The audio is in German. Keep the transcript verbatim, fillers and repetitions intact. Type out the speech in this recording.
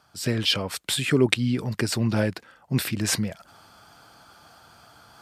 Gesellschaft, Psychologie und Gesundheit und vieles mehr.